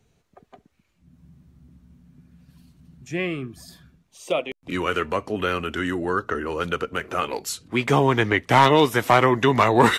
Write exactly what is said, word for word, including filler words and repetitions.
James. So, dude. You either buckle down and do your work, or you'll end up at McDonald's. We going to McDonald's if I don't do my work.